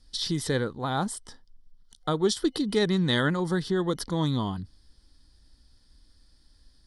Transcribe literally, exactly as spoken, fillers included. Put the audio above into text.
she said at last. I wish we could get in there and overhear what's going on.